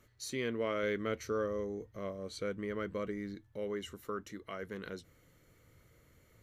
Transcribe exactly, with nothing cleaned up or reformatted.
C N Y Metro uh, said, me and my buddies always referred to Ivan as